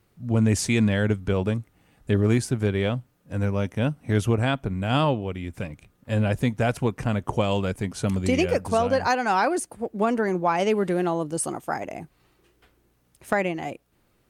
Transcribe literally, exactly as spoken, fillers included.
when they see a narrative building, they release the video, and they're like, "Huh, here's what happened. Now, what do you think?" And I think that's what kind of quelled, I think, some of the. Do you think uh, it quelled design. it? I don't know. I was qu- wondering why they were doing all of this on a Friday, Friday night.